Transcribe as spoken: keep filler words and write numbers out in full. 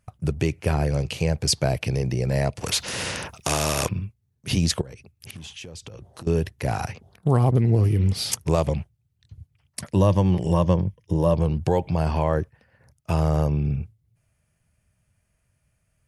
the big guy on campus back in Indianapolis. Um, he's great. He's just a good guy. Robin Williams. Love him. Love him, love him, love him. Broke my heart. Um,